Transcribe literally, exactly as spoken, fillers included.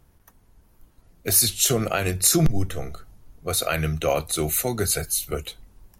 Es ist schon eine Zumutung, was einem dort so vorgesetzt wird.